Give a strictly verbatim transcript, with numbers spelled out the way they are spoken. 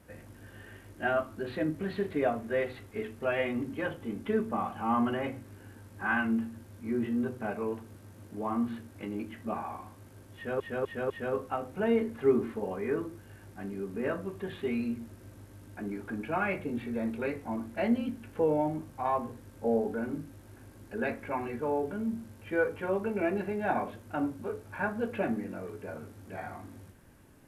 Now the simplicity of this is playing just in two-part harmony and using the pedal once in each bar. So, so, so, so I'll play it through for you and you'll be able to see, and you can try it incidentally on any form of organ, electronic organ, church organ or anything else, and but have the tremolo down.